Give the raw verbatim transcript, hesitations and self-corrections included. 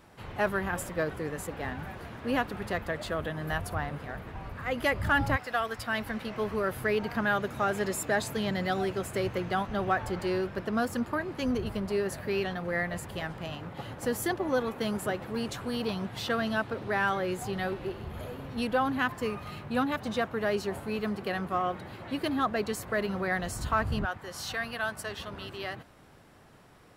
ever has to go through this again. We have to protect our children, and that's why I'm here. I get contacted all the time from people who are afraid to come out of the closet, especially in an illegal state. They don't know what to do. But the most important thing that you can do is create an awareness campaign. So simple little things like retweeting, showing up at rallies, you know, you don't have to you don't have to jeopardize your freedom to get involved. You can help by just spreading awareness, talking about this, sharing it on social media.